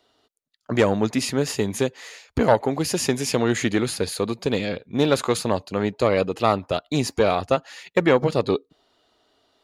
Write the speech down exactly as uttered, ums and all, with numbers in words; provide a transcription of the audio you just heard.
Abbiamo moltissime assenze, però con queste assenze siamo riusciti lo stesso ad ottenere nella scorsa notte una vittoria ad Atlanta insperata e abbiamo portato